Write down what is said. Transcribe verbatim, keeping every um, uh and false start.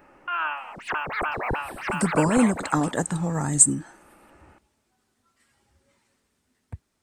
The boy looked out at the horizon.